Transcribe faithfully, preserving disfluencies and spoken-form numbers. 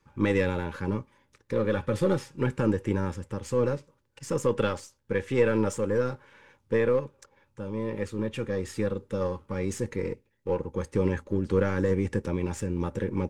media naranja, ¿no? Creo que las personas no están destinadas a estar solas. Quizás otras prefieran la soledad, pero también es un hecho que hay ciertos países que por cuestiones culturales, ¿viste? También hacen matri-